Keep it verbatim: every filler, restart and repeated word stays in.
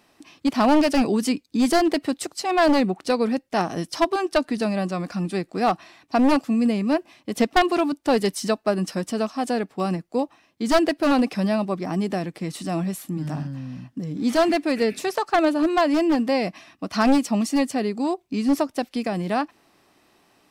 이 당원 개정이 오직 이 전 대표 축출만을 목적으로 했다. 처분적 규정이라는 점을 강조했고요. 반면 국민의힘은 재판부로부터 이제 지적받은 절차적 하자를 보완했고 이 전 대표만을 겨냥한 법이 아니다 이렇게 주장을 했습니다. 음. 네, 이 전 대표 이제 출석하면서 한마디 했는데 뭐 당이 정신을 차리고 이준석 잡기가 아니라